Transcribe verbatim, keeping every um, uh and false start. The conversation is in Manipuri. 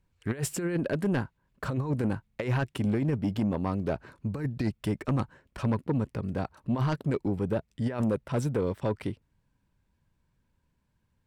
ꯔꯦꯁꯇꯨꯔꯦꯟꯠ ꯑꯗꯨꯅ ꯈꯪꯍꯧꯗꯅ ꯑꯩꯍꯥꯛꯀꯤ ꯂꯣꯏꯅꯕꯤꯒꯤ ꯃꯃꯥꯡꯗ ꯕꯔꯊꯗꯦ ꯀꯦꯛ ꯑꯃ ꯊꯝꯃꯛꯄ ꯃꯇꯝꯗ ꯃꯍꯥꯛꯅ ꯎꯕꯗ ꯌꯥꯝꯅ ꯊꯥꯖꯗꯕ ꯐꯥꯎꯈꯤ ꯫